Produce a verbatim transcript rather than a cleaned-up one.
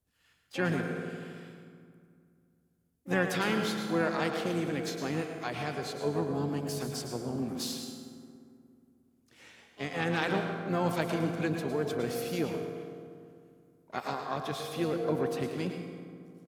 Journey. There are times where I can't even explain it. I have this overwhelming sense of aloneness. And I don't know if I can even put into words what I feel. I'll just feel it overtake me.